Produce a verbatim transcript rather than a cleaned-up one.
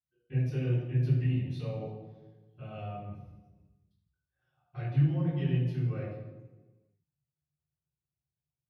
into into being. So, um, I do wanna get into, like